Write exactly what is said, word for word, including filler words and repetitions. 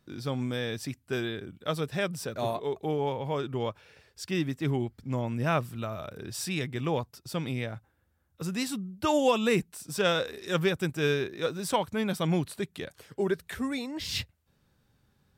som eh, sitter, alltså ett headset ja. och, och, och har då skrivit ihop någon jävla segellåt som är, alltså det är så dåligt så jag, jag vet inte, jag, det saknar ju nästan motstycke. Ordet cringe